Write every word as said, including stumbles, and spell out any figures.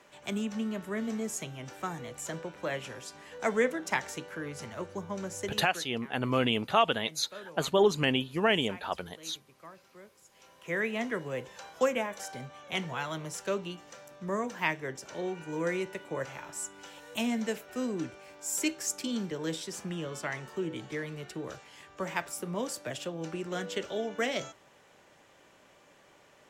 An evening of reminiscing and fun at Simple Pleasures, a river taxi cruise in Oklahoma City, potassium and ammonium carbonates, as well as many uranium carbonates. Carrie Underwood, Hoyt Axton, and Wyla Muskogee, Merle Haggard's Old Glory at the Courthouse. And the food. sixteen delicious meals are included during the tour. Perhaps the most special will be lunch at Ole Red.